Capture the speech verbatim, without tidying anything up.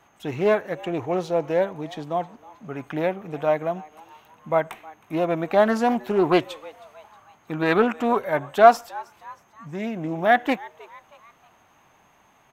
So here actually holes are there, which is not very clear in the diagram, but we have a mechanism through which you will be able to adjust the pneumatic